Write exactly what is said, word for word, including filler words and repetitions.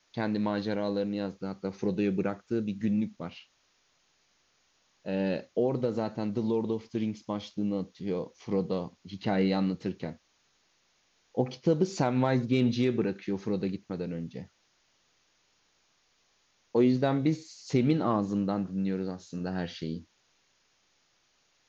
kendi maceralarını yazdığı, hatta Frodo'ya bıraktığı bir günlük var. Ee, orada zaten The Lord of the Rings başlığını atıyor Frodo hikayeyi anlatırken. O kitabı Samwise Gamgee'ye bırakıyor Frodo gitmeden önce. O yüzden biz Sam'in ağzından dinliyoruz aslında her şeyi.